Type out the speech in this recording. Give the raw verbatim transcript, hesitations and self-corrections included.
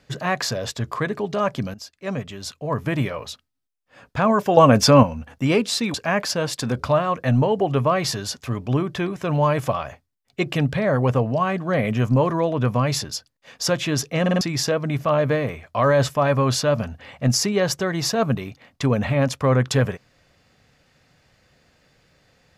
access to critical documents, images, or videos. Powerful on its own, the H C has access to the cloud and mobile devices through Bluetooth and Wi-Fi. It can pair with a wide range of Motorola devices, such as N M C seventy-five A, R S five oh seven, and C S thirty seventy to enhance productivity.